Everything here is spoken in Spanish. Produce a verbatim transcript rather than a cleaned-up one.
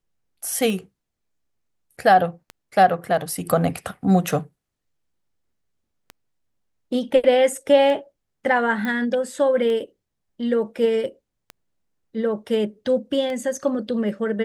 Sí, claro, claro, claro, sí conecta mucho. ¿Y crees que trabajando sobre lo que, lo que tú piensas como tu mejor